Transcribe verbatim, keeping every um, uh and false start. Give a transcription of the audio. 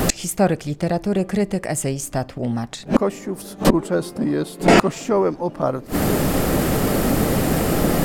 Historyk literatury, krytyk, eseista, tłumacz. Kościół współczesny jest kościołem opartym